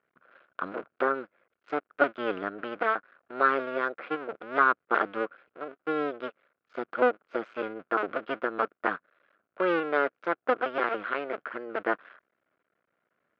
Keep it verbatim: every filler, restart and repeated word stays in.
ꯑꯃꯨꯛꯇꯪ ꯆꯠꯄꯒꯤ ꯂꯝꯕꯤꯗ ꯃꯥꯏꯜ ꯌꯥꯡꯈꯩꯃꯨꯛ ꯂꯥꯞꯄ ꯑꯗꯨ ꯅꯨꯡꯇꯤꯒꯤ ꯆꯠꯊꯣꯛ ꯆꯠꯁꯤꯟ ꯇꯧꯕꯒꯤꯗꯃꯛꯇ ꯀꯨꯏꯅ ꯆꯠꯇꯕ ꯌꯥꯏ ꯍꯥꯏꯅ ꯈꯟꯕꯗ